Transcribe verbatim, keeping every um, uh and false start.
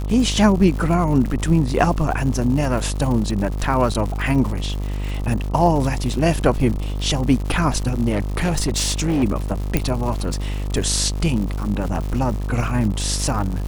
He shall be ground between the upper and the nether stones in the towers of anguish, and all that is left of him shall be cast on the accursed stream of the bitter waters, to stink under the blood-grimed sun.